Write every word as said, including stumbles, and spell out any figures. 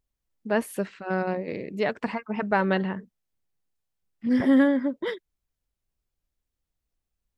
بس ف دي اكتر حاجة بحب اعملها.